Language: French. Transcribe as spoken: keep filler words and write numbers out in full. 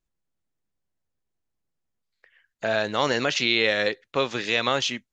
Euh, non, honnêtement, j'ai euh, pas vraiment. J'ai